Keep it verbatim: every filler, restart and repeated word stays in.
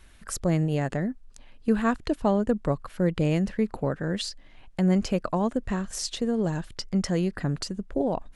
explained the other. "You have to follow the brook for a day and three quarters, and then take all the paths to the left until you come to the pool.